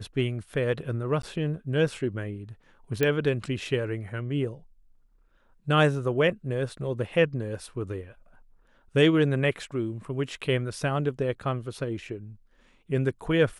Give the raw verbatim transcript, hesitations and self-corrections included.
was being fed and the Russian nursery maid was evidently sharing her meal. Neither the wet nurse nor the head nurse were there. They were in the next room, from which came the sound of their conversation, in the queer